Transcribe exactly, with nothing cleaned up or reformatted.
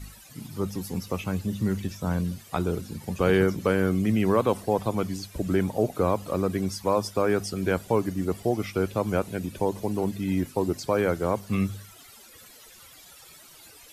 wird es uns wahrscheinlich nicht möglich sein, alle Synchronsprecher. Bei, bei Mimi Rutherford haben wir dieses Problem auch gehabt, allerdings war es da jetzt in der Folge, die wir vorgestellt haben, wir hatten ja die Talkrunde und die Folge zwei ja gehabt, hm.